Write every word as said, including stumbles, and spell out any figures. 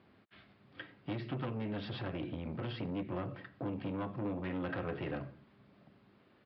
És totalment necessari i imprescindible continuar promovent la carretera.